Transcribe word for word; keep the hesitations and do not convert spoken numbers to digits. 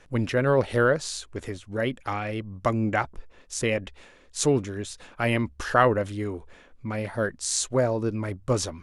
When General Harris, with his right eye bunged up, said, "Soldiers, I am proud of you," my heart swelled in my bosom.